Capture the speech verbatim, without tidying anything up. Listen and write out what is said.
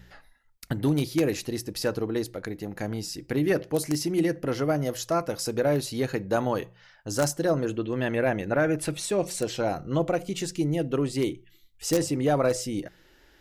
Дуня Херыч, триста пятьдесят рублей с покрытием комиссии. Привет, после семи лет проживания в Штатах собираюсь ехать домой. Застрял между двумя мирами. Нравится все в США, но практически нет друзей. Вся семья в России.